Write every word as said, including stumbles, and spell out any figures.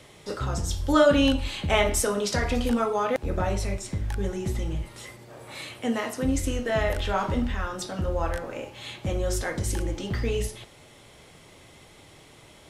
It causes bloating, and so when you start drinking more water, your body starts releasing it. And that's when you see the drop in pounds from the water weight, and you'll start to see the decrease.